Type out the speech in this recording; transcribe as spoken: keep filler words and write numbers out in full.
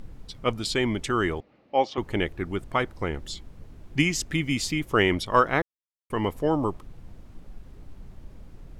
of the same material, also connected with pipe clamps. These P V C frames are actually from a former